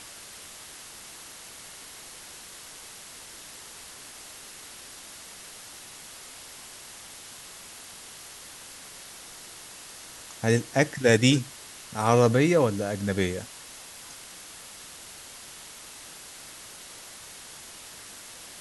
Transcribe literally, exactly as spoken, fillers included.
هل الأكلة دي عربية ولا أجنبية؟